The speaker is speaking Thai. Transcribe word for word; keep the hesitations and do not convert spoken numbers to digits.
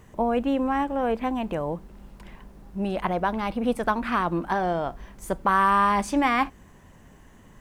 โอ้ยดีมากเลยถ้างั้นเดี๋ยวมีอะไรบ้างนะที่พี่จะต้องทำเออสปาใช่ไหม